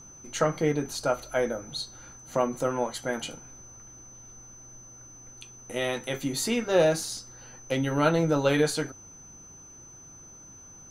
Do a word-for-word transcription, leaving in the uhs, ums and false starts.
truncated stuffed items from thermal expansion. And if you see this and you're running the latest